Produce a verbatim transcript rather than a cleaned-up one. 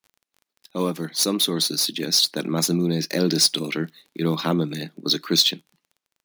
However, some sources suggest that Masamune's eldest daughter, Irohamime, was a Christian.